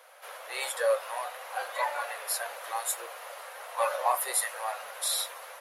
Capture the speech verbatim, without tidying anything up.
These are not uncommon in some classroom or office environments.